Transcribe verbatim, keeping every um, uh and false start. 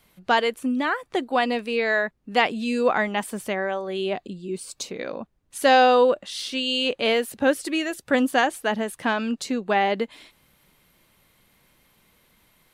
but it's not the Guinevere that you are necessarily used to. So she is supposed to be this princess that has come to wed